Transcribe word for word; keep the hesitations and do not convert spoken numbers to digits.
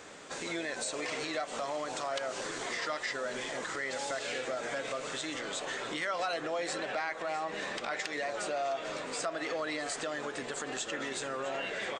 units so we can heat up the whole entire structure and, and create effective uh, bed bug procedures. You hear a lot of noise in the background. Actually, that's uh, some of the audience dealing with the different distributors in a room.